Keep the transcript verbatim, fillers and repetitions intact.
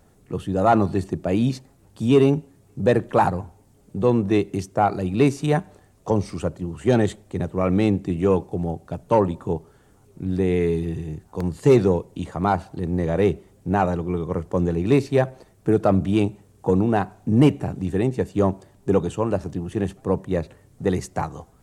Los ciudadanos de este país quieren ver claro dónde está la Iglesia, con sus atribuciones que naturalmente yo como católico le concedo y jamás les negaré nada de lo que le corresponde a la Iglesia, pero también con una neta diferenciación de lo que son las atribuciones propias del Estado.